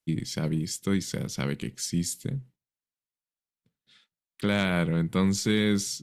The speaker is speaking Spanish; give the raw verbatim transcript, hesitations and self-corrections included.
y se ha visto y se sabe que existe. Claro, entonces